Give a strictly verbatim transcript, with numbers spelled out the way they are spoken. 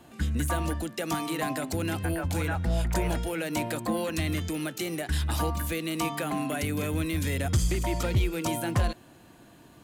Nizambo kutemangira nkakona ukwela tumapola nikakona ene tumatenda I hope fene nikamba iwe unimvera bibi paliwe nizankala